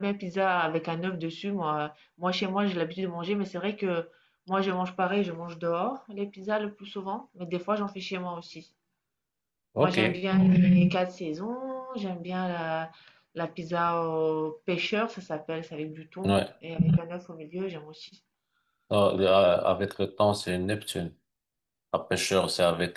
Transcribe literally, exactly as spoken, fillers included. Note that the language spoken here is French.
même pizza avec un œuf dessus. Moi, moi chez moi, j'ai l'habitude de manger, mais c'est vrai que moi, je mange pareil, je mange dehors les pizzas le plus souvent, mais des fois, j'en fais chez moi aussi. Moi, Ok. j'aime bien les quatre saisons, j'aime bien la, la pizza au pêcheur, ça s'appelle, c'est avec du thon Ouais. et avec un œuf au milieu, j'aime aussi. Non, le- euh, avec le temps, c'est Neptune. La pêcheur, c'est avec